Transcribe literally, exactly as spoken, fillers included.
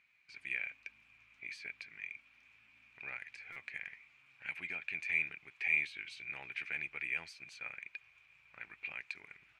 As of yet, he said to me. Right, okay. Have we got containment with tasers and knowledge of anybody else inside? I replied to him.